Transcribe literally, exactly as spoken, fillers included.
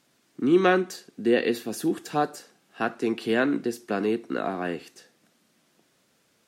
Niemand, der es versucht hat, hat den Kern des Planeten erreicht.